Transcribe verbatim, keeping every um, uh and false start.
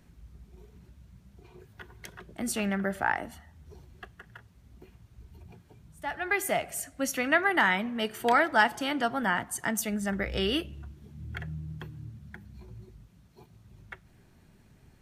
and string number five. Step number six, with string number nine, make four left-hand double knots on strings number eight,